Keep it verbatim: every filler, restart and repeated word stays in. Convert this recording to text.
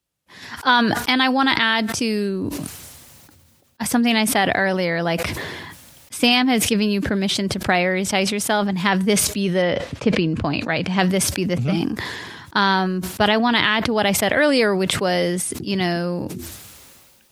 Um, and I want to add to something I said earlier, like Sam has given you permission to prioritize yourself and have this be the tipping point, right? To have this be the mm-hmm. thing. Um, but I want to add to what I said earlier, which was, you know,